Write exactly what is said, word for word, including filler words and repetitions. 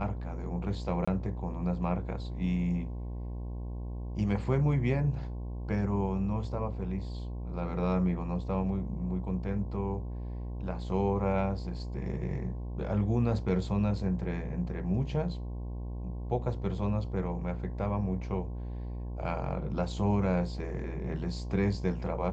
marca, de un restaurante con unas marcas y, y me fue muy bien, pero no estaba feliz, la verdad, amigo, no estaba muy, muy contento. Las horas, este, algunas personas entre, entre muchas, pocas personas, pero me afectaba mucho ah, las horas, eh, el estrés del trabajo.